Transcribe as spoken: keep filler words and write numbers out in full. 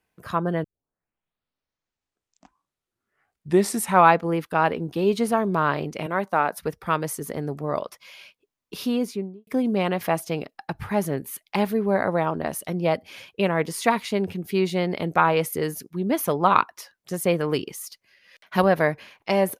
commented, "This is how I believe God engages our mind and our thoughts with promises in the world. He is uniquely manifesting a presence everywhere around us, and yet in our distraction, confusion, and biases, we miss a lot, to say the least. However, as